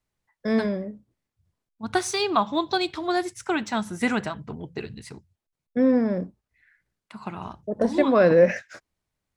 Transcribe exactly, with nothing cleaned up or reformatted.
うなんかん。私今本当に友達作るチャンスゼロじゃんと思ってるんですよ。うん。だからどう、私もやで。